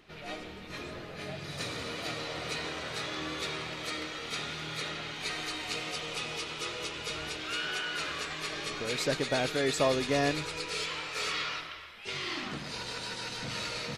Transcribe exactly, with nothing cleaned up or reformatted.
Second pass, very solid again.